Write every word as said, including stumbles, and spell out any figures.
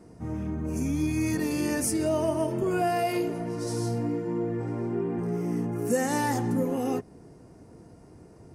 It is your grace that brought